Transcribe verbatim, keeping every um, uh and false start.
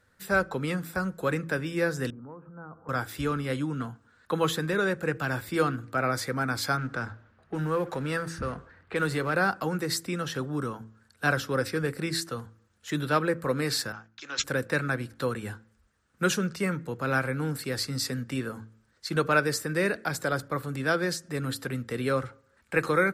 Comienzan cuarenta días de limosna, oración y ayuno, como sendero de preparación para la Semana Santa, un nuevo comienzo que nos llevará a un destino seguro, la resurrección de Cristo, su indudable promesa y nuestra eterna victoria. No es un tiempo para la renuncia sin sentido, sino para descender hasta las profundidades de nuestro interior, recorrer